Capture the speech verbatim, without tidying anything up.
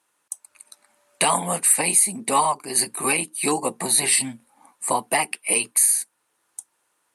Downward facing dog is a great yoga position for back aches.